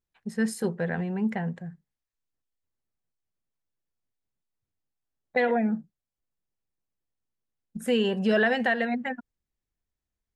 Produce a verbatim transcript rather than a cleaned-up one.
Eso es súper, a mí me encanta. Pero bueno, sí, yo lamentablemente no.